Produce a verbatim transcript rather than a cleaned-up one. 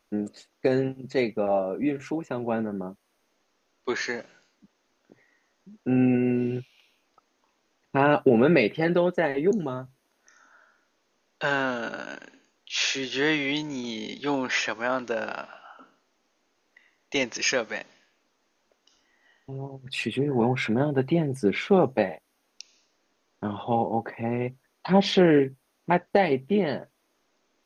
嗯，跟这个运输相关的吗？不是。嗯，它我们每天都在用吗？嗯，取决于你用什么样的电子设备。哦，取决于我用什么样的电子设备。然后，OK，它是它带电，